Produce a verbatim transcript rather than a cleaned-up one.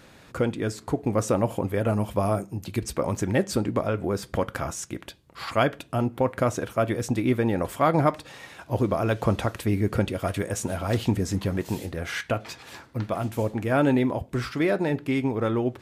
könnt ihr es gucken, was da noch und wer da noch war. Die gibt es bei uns im Netz und überall, wo es Podcasts gibt. Schreibt an podcast at radioessen punkt de, wenn ihr noch Fragen habt. Auch über alle Kontaktwege könnt ihr Radio Essen erreichen. Wir sind ja mitten in der Stadt und beantworten gerne, nehmen auch Beschwerden entgegen oder Lob.